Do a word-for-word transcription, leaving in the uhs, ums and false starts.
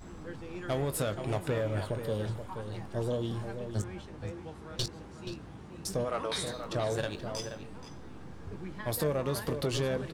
A WhatsApp na pé em chlapi. Na zdraví. Z toho radost. Čau. Mám z toho radost, protože